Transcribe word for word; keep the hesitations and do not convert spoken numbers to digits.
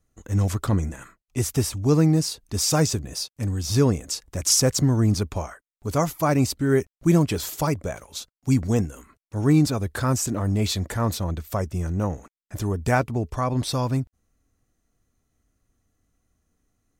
in overcoming them. It's this willingness, decisiveness, and resilience that sets Marines apart. With our fighting spirit, we don't just fight battles, we win them. Marines are the constant our nation counts on to fight the unknown. And through adaptable problem solving,